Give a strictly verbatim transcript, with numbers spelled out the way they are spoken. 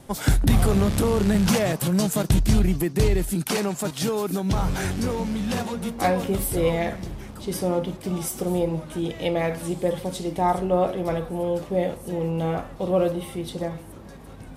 Dicono torna indietro, non farti più rivedere finché non fa giorno, ma non mi levo di te. Anche se ci sono tutti gli strumenti e mezzi per facilitarlo, rimane comunque un, un ruolo difficile.